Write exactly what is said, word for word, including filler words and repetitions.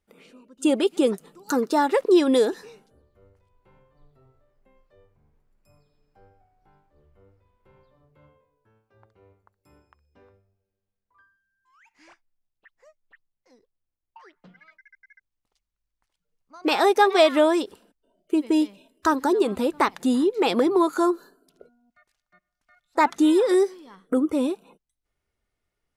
Chưa biết chừng còn cho rất nhiều nữa. Mẹ ơi, con về rồi. Phi Phi, con có nhìn thấy tạp chí mẹ mới mua không? Tạp chí ư? Đúng thế.